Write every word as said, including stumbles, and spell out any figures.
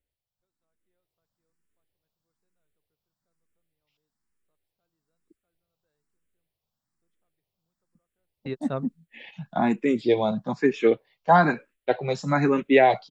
Eu, só que eu, só que eu não posso comer com você não, então eu prefiro ficar no meu caminhão mesmo, só fiscalizando, fiscalizando a B R, que eu não tenho dor de cabeça com muita burocracia, sabe? Ah, entendi, mano. Então fechou. Cara, tá começando a relampear aqui.